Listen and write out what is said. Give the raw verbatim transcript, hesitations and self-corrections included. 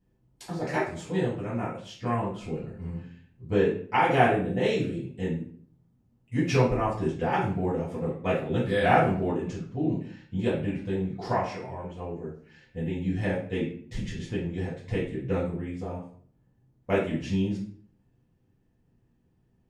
I was like, I can swim, but I'm not a strong swimmer. Mm-hmm. But I got in the Navy, and you're jumping off this diving board, off of a, like Olympic yeah. diving board into the pool. You got to do the thing, you cross your arms over, and then you have, they teach you this thing, you have to take your dungarees off, like your jeans.